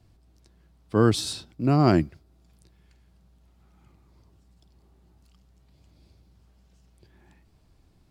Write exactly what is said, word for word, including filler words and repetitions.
Verse nine.